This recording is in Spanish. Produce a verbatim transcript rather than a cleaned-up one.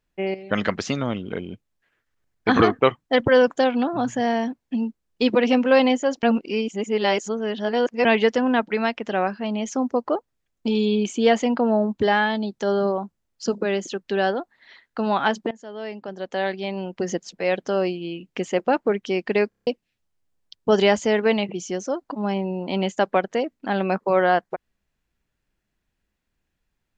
con el campesino, el, el, el Ajá, productor. el productor, ¿no? O Ujú. sea, mm, y por ejemplo en esas, pregu- y sí, sí, la eso de sale- bueno, yo tengo una prima que trabaja en eso un poco y sí hacen como un plan y todo súper estructurado. Como has pensado en contratar a alguien pues experto y que sepa, porque creo que podría ser beneficioso como en, en esta parte, a lo mejor a-